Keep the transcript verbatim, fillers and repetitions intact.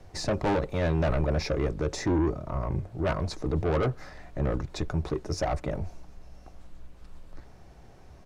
simple, and then I'm going to show you the two um, rounds for the border in order to complete this afghan.